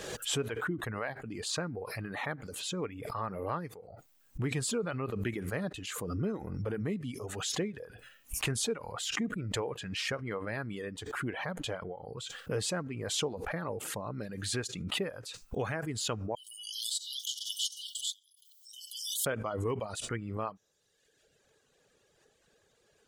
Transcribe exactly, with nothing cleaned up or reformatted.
so that the crew can rapidly assemble and inhabit the facility on arrival. We consider that another big advantage for the moon, but it may be overstated. Consider scooping dirt and shoving uranium into crude habitat walls, assembling a solar panel from an existing kit, or having some water fed by robots bringing up